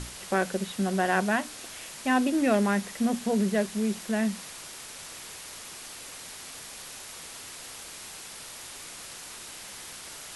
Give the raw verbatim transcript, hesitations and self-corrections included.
ekip arkadaşımla beraber. Ya bilmiyorum artık nasıl olacak bu işler.